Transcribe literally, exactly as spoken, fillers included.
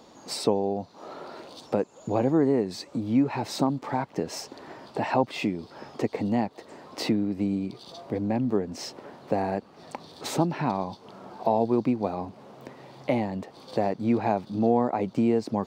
soul, but whatever it is, you have some practice that helps you to connect to the remembrance that somehow all will be well, and that you have more ideas, more